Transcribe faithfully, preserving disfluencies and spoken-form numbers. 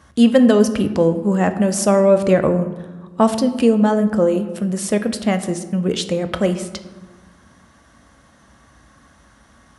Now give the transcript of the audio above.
Even those people who have no sorrow of their own often feel melancholy from the circumstances in which they are placed.